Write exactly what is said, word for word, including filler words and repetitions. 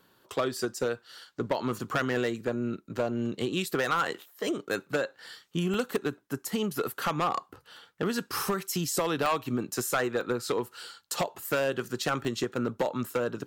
closer to the bottom of the Premier League than than it used to be. And I think that, that you look at the, the teams that have come up, there is a pretty solid argument to say that the sort of top third of the Championship and the bottom third of the